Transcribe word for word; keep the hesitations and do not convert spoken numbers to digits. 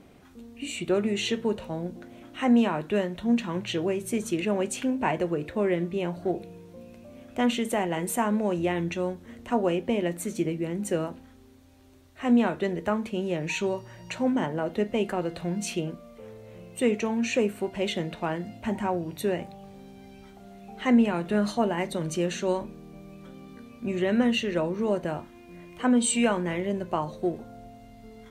与许多律师不同，汉密尔顿通常只为自己认为清白的委托人辩护，但是在兰萨莫一案中，他违背了自己的原则。汉密尔顿的当庭演说充满了对被告的同情，最终说服陪审团判他无罪。汉密尔顿后来总结说，女人们是柔弱的，她们需要男人的保护。